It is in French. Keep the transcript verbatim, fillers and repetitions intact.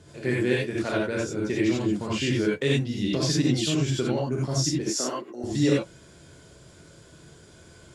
rêvait d'être à la place d'un dirigeant d'une franchise N B A. Dans cette émission, justement, le principe est simple, on vire